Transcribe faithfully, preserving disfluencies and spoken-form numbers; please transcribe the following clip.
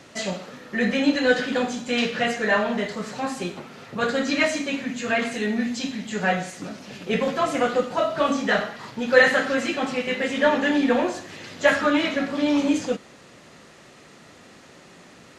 Le déni de notre identité est presque la honte d'être français. Votre diversité culturelle, c'est le multiculturalisme. Et pourtant, c'est votre propre candidat, Nicolas Sarkozy, quand il était président en deux mille onze, qui a reconnu être le Premier ministre